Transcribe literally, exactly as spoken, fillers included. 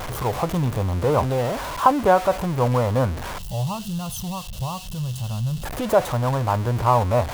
것으로 확인이 되는데요. 네. 한 대학 같은 경우에는 어학이나 수학, 과학 등을 잘하는 특기자 전형을 만든 다음에